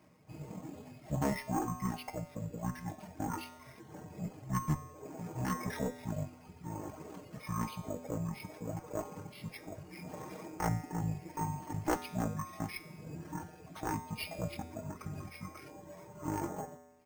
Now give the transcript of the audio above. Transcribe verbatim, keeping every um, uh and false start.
Or does where ideas come from originate from place? We did make a short film uh, a few years ago called Music for an Apartment in Sitchbones, and, and, and, and that's where we first uh, tried this concept of making music. Uh,